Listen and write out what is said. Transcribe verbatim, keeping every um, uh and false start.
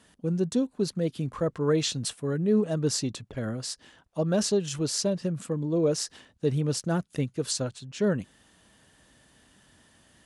When the Duke was making preparations for a new embassy to Paris, a message was sent him from Louis that he must not think of such a journey.